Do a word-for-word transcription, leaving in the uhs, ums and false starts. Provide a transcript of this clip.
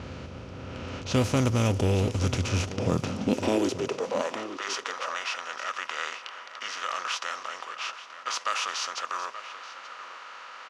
So a fundamental goal of the Teachers Board will always be to provide basic information in everyday, easy to understand language, especially since every